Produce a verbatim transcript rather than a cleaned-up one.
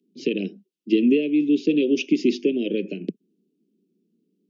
zera, jendea bildu zen eguzki sistema horretan.